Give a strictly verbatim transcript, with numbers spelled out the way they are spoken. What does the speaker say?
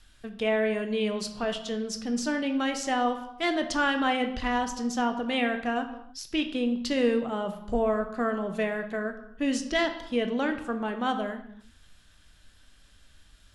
of Gary O'Neill's questions concerning myself and the time I had passed in South America, speaking, too, of poor Colonel Vereker, whose death he had learnt from my mother.